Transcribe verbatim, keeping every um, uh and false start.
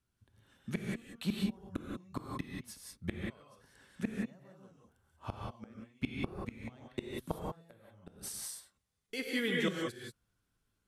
We keep doing good deeds because we never know how many people we might inspire around us. If you enjoy this